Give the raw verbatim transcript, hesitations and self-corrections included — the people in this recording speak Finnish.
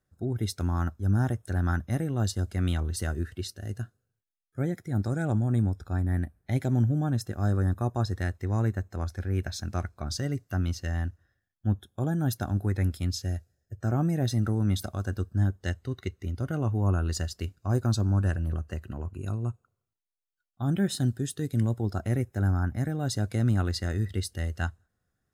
puhdistamaan ja määrittelemään erilaisia kemiallisia yhdisteitä. Projekti on todella monimutkainen, eikä mun humanistiaivojen kapasiteetti valitettavasti riitä sen tarkkaan selittämiseen, mutta olennaista on kuitenkin se, että Ramirezin ruumiista otetut näytteet tutkittiin todella huolellisesti aikansa modernilla teknologialla. Anderson pystyikin lopulta erittelemään erilaisia kemiallisia yhdisteitä,